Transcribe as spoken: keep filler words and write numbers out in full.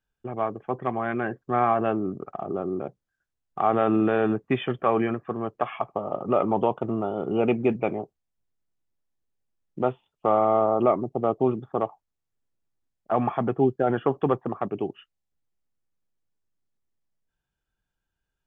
لا، بعد فترة معينة اسمها على ال على ال على ال- التيشيرت او اليونيفورم بتاعها، فلا الموضوع كان غريب جدا يعني. بس فلا ما تابعتوش بصراحة، او ما حبيتهوش يعني، شفته بس ما حبيتهوش.